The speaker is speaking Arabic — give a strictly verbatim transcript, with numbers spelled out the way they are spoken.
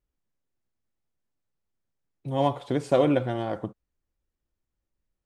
هو ما كنت لسه اقول لك، انا كنت